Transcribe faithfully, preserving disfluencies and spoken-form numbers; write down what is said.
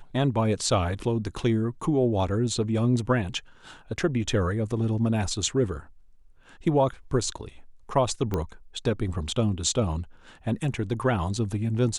and by its side flowed the clear, cool waters of Young's Branch, a tributary of the Little Manassas River. He walked briskly, crossed the brook, stepping from stone to stone, and entered the grounds of the Invincible.